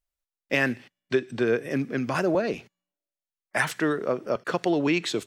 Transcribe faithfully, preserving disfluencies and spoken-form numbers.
And the the and, and by the way, after a, a couple of weeks of